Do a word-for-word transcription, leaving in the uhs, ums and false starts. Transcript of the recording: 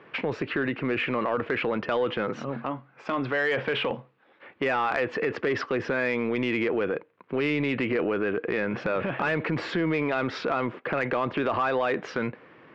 National Security Commission on Artificial Intelligence. Oh, wow. Sounds very official. Yeah, it's it's basically saying we need to get with it. We need to get with it. And so I am consuming, I'm, I'm kind of gone through the highlights and